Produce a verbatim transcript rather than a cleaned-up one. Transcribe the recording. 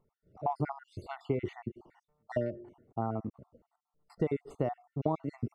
Alzheimer's Association that um, states that one in